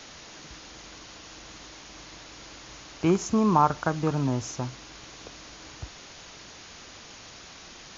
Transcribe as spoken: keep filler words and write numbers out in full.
песни марка бернеса.